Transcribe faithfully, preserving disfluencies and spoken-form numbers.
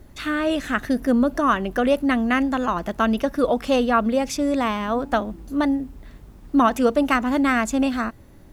ใช่ค่ะคือคือเมื่อก่อนก็เรียกนางนั่นตลอดแต่ตอนนี้ก็คือโอเคยอมเรียกชื่อแล้วแต่มันหมอถือว่าเป็นการพัฒนาใช่ไหมคะ